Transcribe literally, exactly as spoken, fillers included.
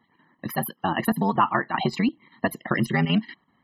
access, uh, accessible dot art dot history. That's her Instagram name.